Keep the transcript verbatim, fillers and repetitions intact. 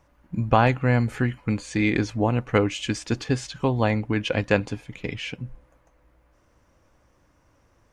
Bigram frequency is one approach to statistical language identification.